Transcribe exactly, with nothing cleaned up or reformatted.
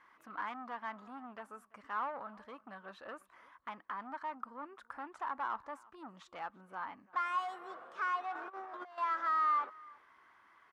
zum einen daran liegen, dass es grau und regnerisch ist. Ein anderer Grund könnte aber auch das Bienensterben sein. Weil sie keine Blumen mehr hat.